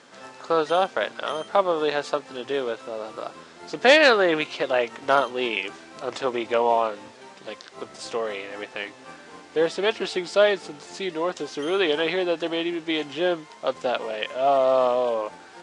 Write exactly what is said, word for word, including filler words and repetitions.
closed off right now. It probably has something to do with blah blah blah. So apparently we can like not leave until we go on like with the story and everything. There are some interesting sights to see north of Cerulean, and I hear that there may even be a gym up that way. Oh,